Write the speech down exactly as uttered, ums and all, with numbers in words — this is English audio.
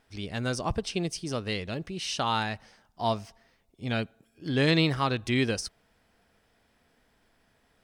And those opportunities are there. Don't be shy of, you know, learning how to do this.